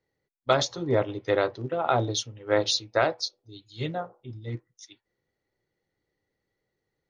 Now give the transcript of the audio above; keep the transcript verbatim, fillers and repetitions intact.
Va estudiar literatura a les universitats de Jena i Leipzig.